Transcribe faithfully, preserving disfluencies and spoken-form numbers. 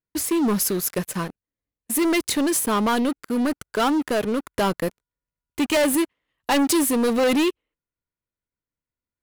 خوشی محسوس گژھان ز مےٚ چھُنہٕ سامانُک قۭمت کم کرنُک طاقت تکیاز امچہِ ذمہٕ وٲری